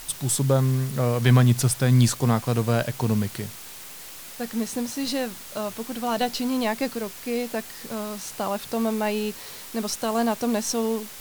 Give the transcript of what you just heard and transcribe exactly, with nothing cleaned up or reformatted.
způsobem vymanit se z té nízkonákladové ekonomiky? Tak myslím si, že pokud vláda činí nějaké kroky, tak stále v tom mají, nebo stále na tom nesou